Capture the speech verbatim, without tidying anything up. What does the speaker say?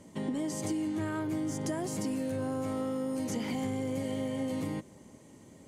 Misty mountains, dusty roads ahead.